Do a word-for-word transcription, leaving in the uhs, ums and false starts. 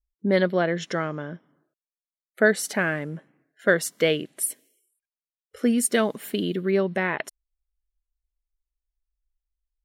Men of Letters drama. First time, first dates. Please don't feed real bats.